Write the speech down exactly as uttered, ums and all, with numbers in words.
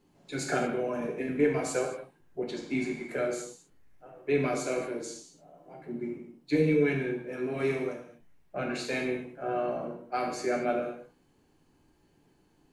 just kind of going and being myself, which is easy because uh, being myself is, uh, I can be genuine and, and loyal and understanding. Um, obviously, I'm not a